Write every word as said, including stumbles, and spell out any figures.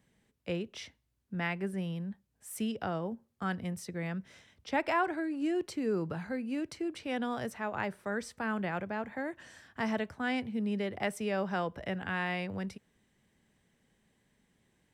H Magazine Co on Instagram. Check out her YouTube. Her YouTube channel is how I first found out about her. I had a client who needed S E O help, and I went to